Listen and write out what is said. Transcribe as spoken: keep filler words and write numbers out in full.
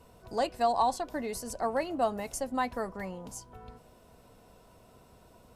Lakeville also produces a rainbow mix of microgreens.